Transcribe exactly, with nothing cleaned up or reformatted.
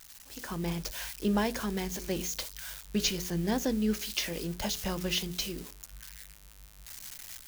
comment in My Commands list, which is another new feature in TouchPal version two.